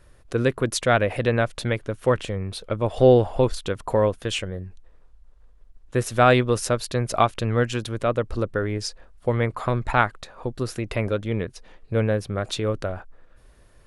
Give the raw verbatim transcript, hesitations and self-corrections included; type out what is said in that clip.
The liquid strata hid enough to make the fortunes of a whole host of coral fishermen. This valuable substance often merges with other polypores, forming compact, hopelessly tangled units known as machiota.